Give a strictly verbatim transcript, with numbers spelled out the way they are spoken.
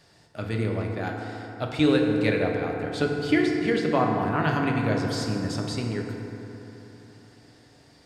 a video like that, appeal it and get it up out there. So here's here's the bottom line. I don't know how many of you guys have seen this. I'm seeing your